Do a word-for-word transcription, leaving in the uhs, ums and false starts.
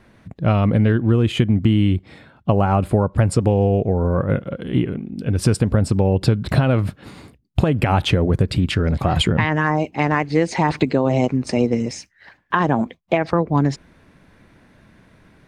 Um, and there really shouldn't be allowed for a principal or a, an assistant principal to kind of play gotcha with a teacher in the classroom. And I and I just have to go ahead and say this. I don't ever want to